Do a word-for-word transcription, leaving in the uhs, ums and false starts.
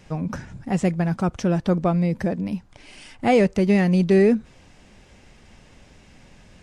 ezekben a kapcsolatokban működni. Eljött egy olyan idő,